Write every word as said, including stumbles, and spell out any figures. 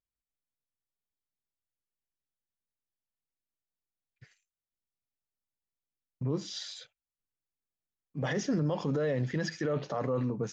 بص، بحس ان الموقف ده يعني في ناس كتير قوي بتتعرض له، بس